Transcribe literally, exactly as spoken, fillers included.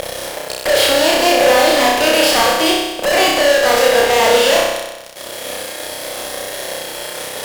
कश्मीर के ग्रामीण इलाके की शांति बड़ी तरोताजा करने आ रही है।